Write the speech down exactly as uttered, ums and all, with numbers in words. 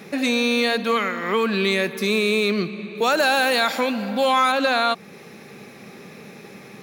الذي يدع اليتيم ولا يحض على